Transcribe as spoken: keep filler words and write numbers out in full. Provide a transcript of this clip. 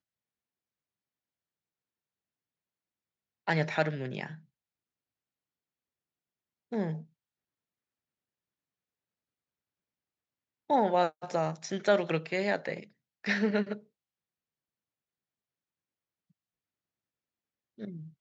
아니야, 다른 문이야. 응. 어, 맞아. 진짜로 그렇게 해야 돼. 응.